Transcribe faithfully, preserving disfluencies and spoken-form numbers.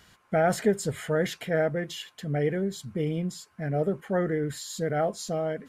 Baskets of fresh cabbage, tomatoes, beans, and other produce sit outside